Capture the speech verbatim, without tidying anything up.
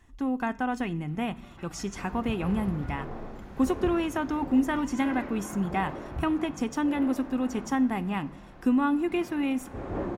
속도가 떨어져 있는데 역시 작업의 영향입니다. 고속도로에서도 공사로 지장을 받고 있습니다. 평택 제천 간 고속도로 제천 방향 금왕 휴게소에서